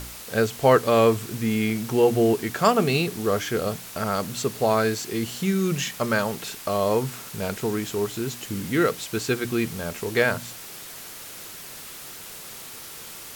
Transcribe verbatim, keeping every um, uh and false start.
As part of the global economy, Russia uh, supplies a huge amount of natural resources to Europe, specifically natural gas.